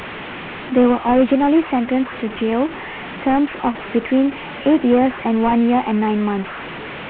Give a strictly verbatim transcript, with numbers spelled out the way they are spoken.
They were originally sentenced to jail terms of between eight years and one year and nine months.